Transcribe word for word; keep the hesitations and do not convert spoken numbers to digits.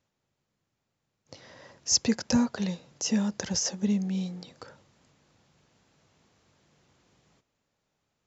спектакли театра современник